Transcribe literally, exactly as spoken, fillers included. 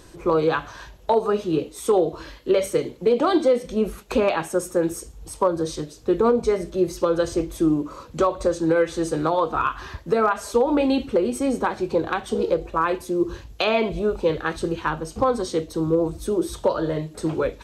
employer over here. So listen, they don't just give care assistants sponsorships, they don't just give sponsorship to doctors, nurses and all that. There are so many places that you can actually apply to, and you can actually have a sponsorship to move to Scotland to work.